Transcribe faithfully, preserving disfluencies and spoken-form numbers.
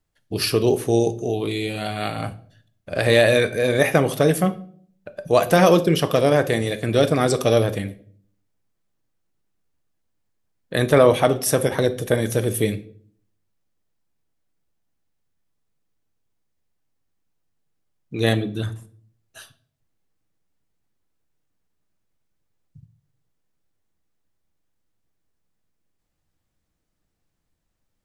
والشروق فوق و آه، هي الرحلة مختلفة. وقتها قلت مش هكررها تاني، لكن دلوقتي أنا عايز أكررها تاني. أنت لو حابب تسافر حاجة تانية تسافر فين؟ جامد ده.